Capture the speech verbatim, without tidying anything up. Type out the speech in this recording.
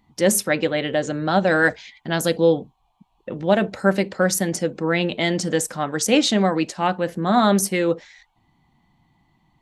dysregulated as a mother. And I was like, well, what a perfect person to bring into this conversation where we talk with moms who